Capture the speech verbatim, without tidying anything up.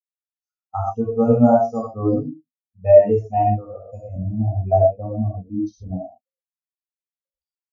After twelve hours of rowing, Barry climbed out of the canoe and lied down on the beach to nap.